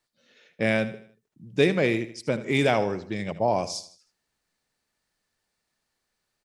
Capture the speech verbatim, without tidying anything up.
And they may spend eight hours being a boss,